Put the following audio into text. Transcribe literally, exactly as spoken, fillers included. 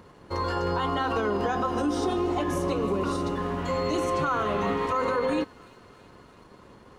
Another revolution extinguished, this time further reaching.